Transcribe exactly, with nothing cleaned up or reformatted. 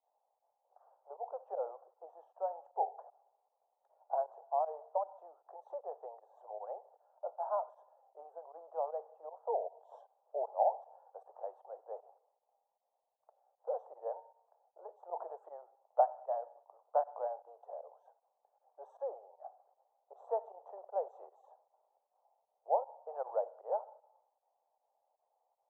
The book of Job is a strange book, and I'd like to consider things this morning and perhaps even redirect your thoughts, or not, as the case may be. Firstly then, let's look at a few background, background details. The scene is set in two places, one in Arabia